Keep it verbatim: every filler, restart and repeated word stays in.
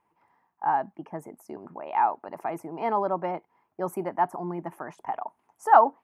uh, because it's zoomed way out. But if I zoom in a little bit, you'll see that that's only the first petal. So